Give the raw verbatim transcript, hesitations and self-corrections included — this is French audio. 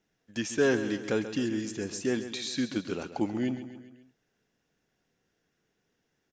Dessert les quartiers résidentiels du sud de la commune.